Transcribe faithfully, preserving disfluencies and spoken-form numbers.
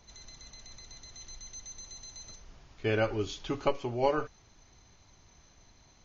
Okay, that was two cups of water.